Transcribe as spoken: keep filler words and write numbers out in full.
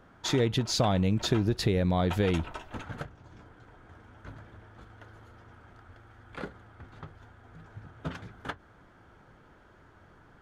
negotiated signing to the T M I V.